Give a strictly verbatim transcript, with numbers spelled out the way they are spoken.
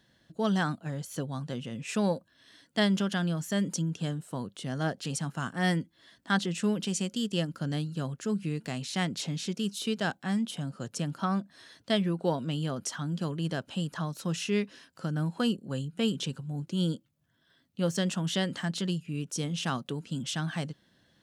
过量而死亡的人数。但州长纽森今天否决了这项法案。他指出，这些地点可能有助于改善城市地区的安全和健康，但如果没有强有力的配套措施，可能会违背这个目的。纽森重申，他致力于减少毒品伤害的